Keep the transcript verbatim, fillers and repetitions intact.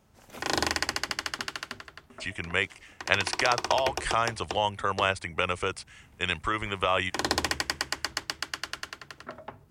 You can make, and it's got all kinds of long-term lasting benefits in improving the value.